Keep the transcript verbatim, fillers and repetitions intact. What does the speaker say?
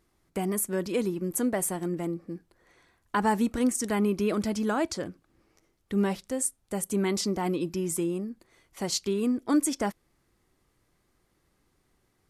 Denn es würde ihr Leben zum Besseren wenden. Aber wie bringst du deine Idee unter die Leute? Du möchtest, dass die Menschen deine Idee sehen, verstehen und sich dafür